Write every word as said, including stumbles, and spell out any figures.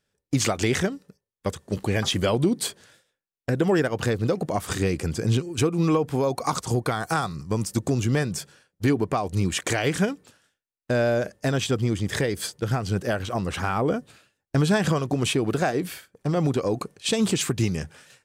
iets laat liggen, wat de concurrentie wel doet, uh, dan word je daar op een gegeven moment ook op afgerekend. En zo, zodoende lopen we ook achter elkaar aan. Want de consument wil bepaald nieuws krijgen. Uh, en als je dat nieuws niet geeft, dan gaan ze het ergens anders halen. En we zijn gewoon een commercieel bedrijf en wij moeten ook centjes verdienen.